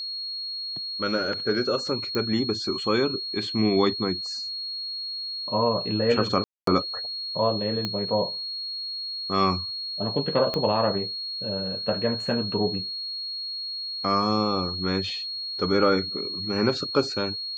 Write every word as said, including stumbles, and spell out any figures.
ما انا ابتديت اصلا كتاب ليه بس قصير اسمه وايت نايتس. اه، مش الليالي عارف تعرف البيضاء. ولا لا. اه، الليالي البيضاء. اه. انا كنت قرأته بالعربي، آه ترجمة سامي الدروبي. اه ماشي. طب ايه رايك؟ ما هي نفس القصه يعني.